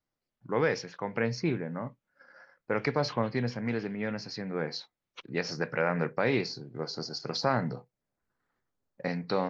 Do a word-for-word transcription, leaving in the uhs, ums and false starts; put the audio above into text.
Lo ves, es comprensible, ¿no? Pero ¿qué pasa cuando tienes a miles de millones haciendo eso? Ya estás depredando el país, lo estás destrozando.